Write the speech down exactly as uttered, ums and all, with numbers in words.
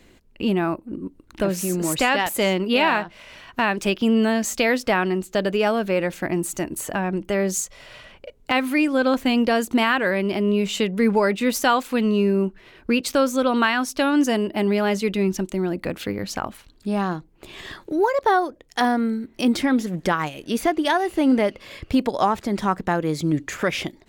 you know, those a few more steps, steps. and yeah, yeah. Um, taking the stairs down instead of the elevator, for instance. Um, there's every little thing does matter, and, and you should reward yourself when you reach those little milestones and, and realize you're doing something really good for yourself. Yeah. What about um, in terms of diet? You said the other thing that people often talk about is nutrition.